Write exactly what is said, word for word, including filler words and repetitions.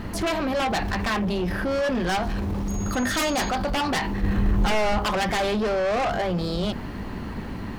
ช่วยทำให้เราแบบอาการดีขึ้นแล้วคนไข้เนี่ยก็ต้องแบบเอ่อออกกำลังกายเยอะๆอะไรอย่างนี้